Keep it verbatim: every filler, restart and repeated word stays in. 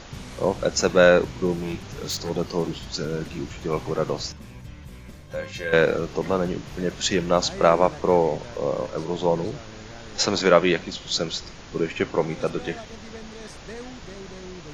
Jo, E C B budou mít z toho, toho Rusky určitě velkou radost. Takže tohle není úplně příjemná zpráva pro uh, eurozónu. Jsem zvědavý, jakým způsobem se to bude ještě promítat do těch